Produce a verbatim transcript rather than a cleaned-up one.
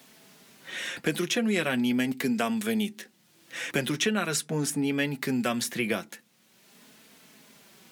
Pentru ce nu era nimeni când am venit? Pentru ce n-a răspuns nimeni când am strigat?